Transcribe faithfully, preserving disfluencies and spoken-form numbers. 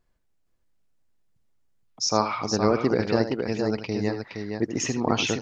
صح دلوقتي صح بقى في دلوقتي بقى في أجهزة ذكية أجهزة ذكية بتقيس بتقيس المؤشر المؤشر